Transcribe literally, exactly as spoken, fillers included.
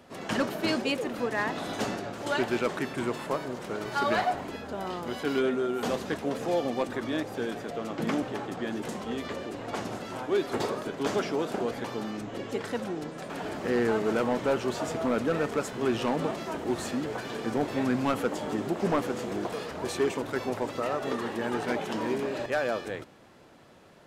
En ook veel beter voor haar. Ouais. J'ai déjà pris plusieurs fois, donc euh, c'est ah bien. Ouais c'est l'aspect confort, on voit très bien que c'est un avion qui, qui est bien équipé. Oui, c'est autre chose, quoi. C'est comme... C'est très beau. Et euh, l'avantage aussi, c'est qu'on a bien de la place pour les jambes aussi, et donc on est moins fatigué, beaucoup moins fatigué. Les sièges sont très confortables, on veut bien les incliner. Ja, ja, oké.